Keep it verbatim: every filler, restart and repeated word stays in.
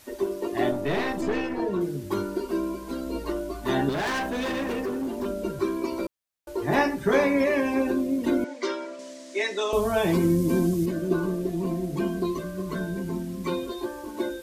and dancing and laughing and praying in the rain.